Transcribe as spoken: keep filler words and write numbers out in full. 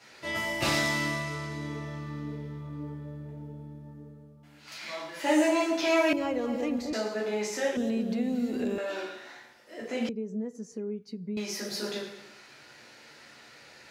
Feminine caring, I don't think so, but I certainly do uh, think it is necessary to be some sort of